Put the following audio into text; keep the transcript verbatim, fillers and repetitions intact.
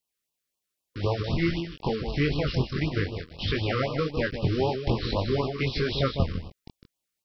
Don Gil confiesa su crimen, señalando que actuó por su amor insensato.